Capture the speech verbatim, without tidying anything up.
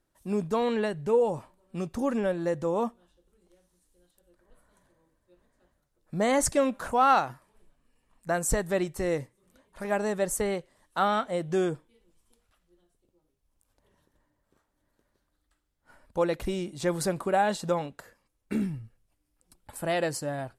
nous donne le dos, nous tourne le dos. Mais est-ce qu'on croit dans cette vérité? Regardez versets un et deux. Paul écrit, « Je vous encourage donc, frères et sœurs,